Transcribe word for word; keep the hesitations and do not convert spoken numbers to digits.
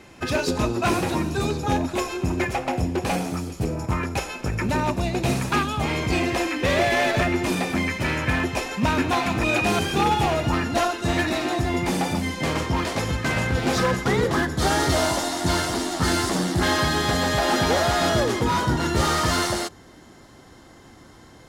Just about to lose my cool. Now when it's out in bed, my mom will afford nothing in it. So baby, turn on.